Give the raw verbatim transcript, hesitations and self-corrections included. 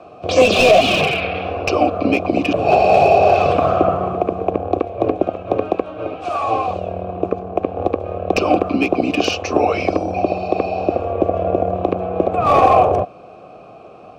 Take care. Don't make me do... Don't make me destroy you.